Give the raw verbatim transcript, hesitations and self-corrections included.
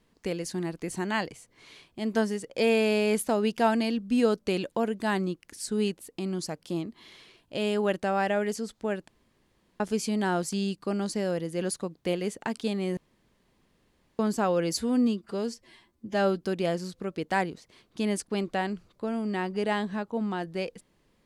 hoteles son artesanales. Entonces, eh, está ubicado en el Biohotel Organic Suites en Usaquén. Eh, Huerta Bar abre sus puertas a aficionados y conocedores de los cócteles, a quienes con sabores únicos de autoría de sus propietarios, quienes cuentan con una granja con más de